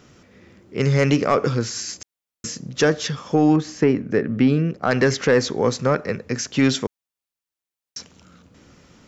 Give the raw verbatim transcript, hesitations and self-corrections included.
In handing out her sentence, Judge Ho said that being under stress was not an excuse for violence.